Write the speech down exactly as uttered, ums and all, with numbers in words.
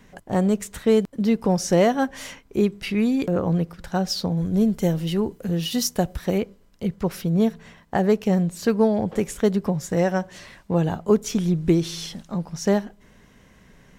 un extrait du concert et puis euh, on écoutera son interview euh, juste après et pour finir avec un second extrait du concert. Voilà, Ottilie B en concert